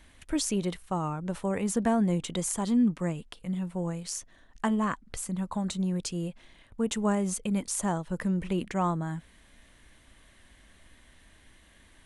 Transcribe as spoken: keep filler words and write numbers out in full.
proceeded far before Isabel noted a sudden break in her voice, a lapse in her continuity, which was in itself a complete drama.